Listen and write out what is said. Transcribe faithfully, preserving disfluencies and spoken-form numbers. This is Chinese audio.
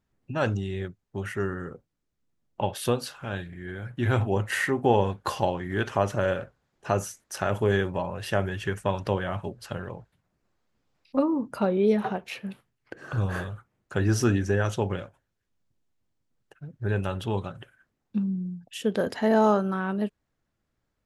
那你不是哦，酸菜鱼，因为我吃过烤鱼，它才它才会往下面去放豆芽和午餐肉。哦，烤鱼也好吃。嗯，可惜自己在家做不了，有点难做感觉。嗯，是的，他要拿那